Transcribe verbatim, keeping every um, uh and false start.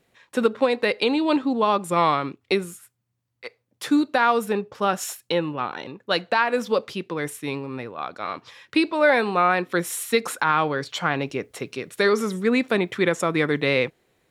to the point that anyone who logs on is two thousand plus in line. Like, that is what people are seeing when they log on. People are in line for six hours trying to get tickets. There was this really funny tweet I saw the other day